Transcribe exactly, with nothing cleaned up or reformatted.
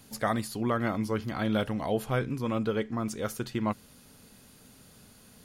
uns gar nicht so lange an solchen Einleitungen aufhalten, sondern direkt mal ins erste Thema.